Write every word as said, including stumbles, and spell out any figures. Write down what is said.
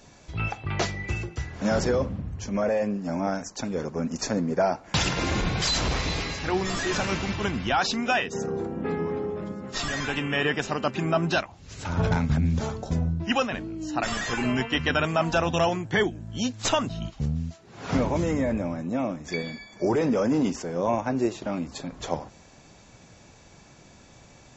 안녕하세요. 주말엔 영화 시청자 여러분, 이천입니다. 새로운 세상을 꿈꾸는 야심가에서 치명적인 매력에 사로잡힌 남자로 사랑한다고. 이번에는 사랑을 조금 늦게 깨달은 남자로 돌아온 배우 이천희. 허밍이라는 영화는요, 이제 오랜 연인이 있어요. 한재 씨랑 이천, 저.